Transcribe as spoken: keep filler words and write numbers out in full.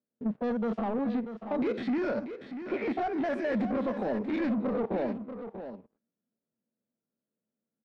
O plano da saúde, alguém precisa. O que eles sabem de protocolo? O que é do protocolo?